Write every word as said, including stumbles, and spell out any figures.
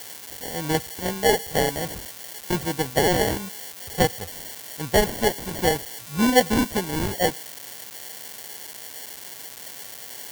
and within that promise is a divine purpose. In verse six it says, you will be to me as